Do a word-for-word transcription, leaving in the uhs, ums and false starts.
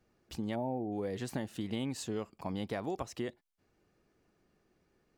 opinion ou euh, juste un feeling sur combien qu'elle vaut, parce que